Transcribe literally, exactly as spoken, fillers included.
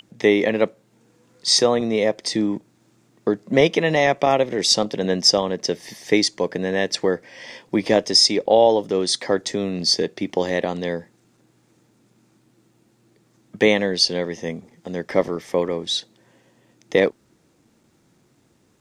they ended up selling the app to, or making an app out of it or something, and then selling it to Facebook, and then that's where we got to see all of those cartoons that people had on their banners and everything, on their cover photos. That